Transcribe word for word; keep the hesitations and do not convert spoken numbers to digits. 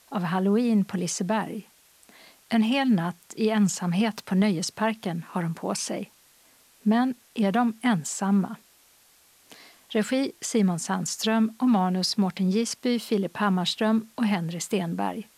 av Halloween på Liseberg. En hel natt i ensamhet på nöjesparken har de på sig. Men är de ensamma? Regi Simon Sandström och manus Mårten Gisby, Filip Hammarström och Henry Stenberg.